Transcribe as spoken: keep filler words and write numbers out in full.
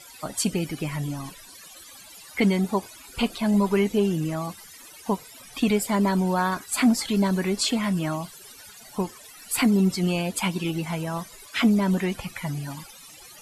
집에 두게 하며 그는 혹 백향목을 베이며 혹 디르사 나무와 상수리 나무를 취하며 혹 산림 중에 자기를 위하여 한 나무를 택하며